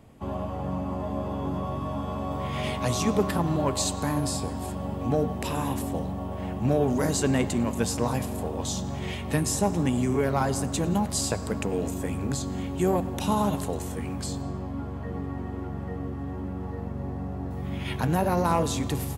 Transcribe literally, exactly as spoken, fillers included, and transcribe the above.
As you become more expansive, more powerful, more resonating of this life force, then suddenly you realize that you're not separate to all things, you're a part of all things. And that allows you to